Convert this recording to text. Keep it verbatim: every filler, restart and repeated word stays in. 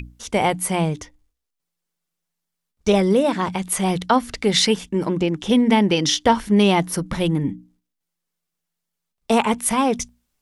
Geschichte erzählt. Der Lehrer erzählt oft Geschichten, um den Kindern den Stoff näher zu bringen. Er erzählt